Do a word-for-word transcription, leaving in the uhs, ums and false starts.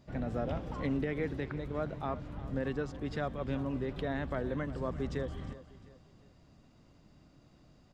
का नज़ारा। India gate देखने के बाद आप मेरे जस्ट पीछे आप अभी हम लोग देख के आए हैं पार्लियामेंट, वहाँ पीछे